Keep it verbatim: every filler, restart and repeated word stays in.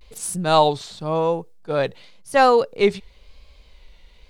It smells so good. So if